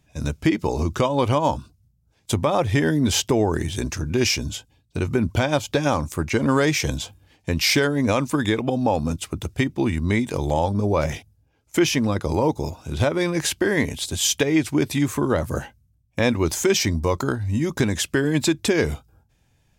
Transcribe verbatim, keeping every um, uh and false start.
and the people who call it home. It's about hearing the stories and traditions that have been passed down for generations and sharing unforgettable moments with the people you meet along the way. Fishing like a local is having an experience that stays with you forever. And with Fishing Booker, you can experience it too.